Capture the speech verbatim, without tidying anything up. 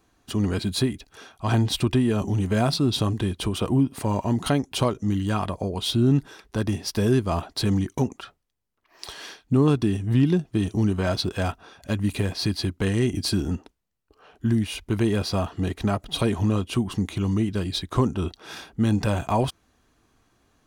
Universitet, og han studerer universet, som det tog sig ud for omkring tolv milliarder år siden, da det stadig var temmelig ungt. Noget af det vilde ved universet er, at vi kan se tilbage i tiden. Lys bevæger sig med knap tre hundrede tusind kilometer i sekundet, men da afstanden